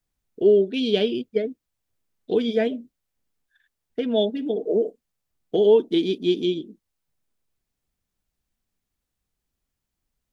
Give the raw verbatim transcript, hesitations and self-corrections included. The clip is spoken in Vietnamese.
Ồ, cái gì vậy? Cái gì vậy? Ủa gì vậy? Thấy mồ, thấy mồ. Ủa, ủa, gì, gì, gì, gì?